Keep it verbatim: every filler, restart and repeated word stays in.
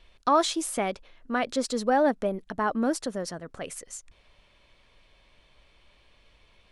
All she said might just as well have been about most of those other places.